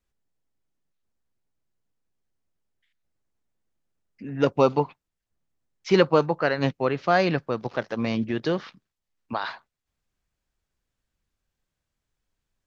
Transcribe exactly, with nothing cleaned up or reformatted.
Los puedes bus- sí, los puedes buscar en Spotify y los puedes buscar también en YouTube. Va.